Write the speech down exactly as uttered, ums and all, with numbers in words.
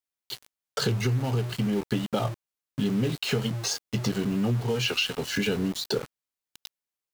Très durement réprimés aux Pays-Bas, les Melchiorites étaient venus nombreux chercher refuge à Münster.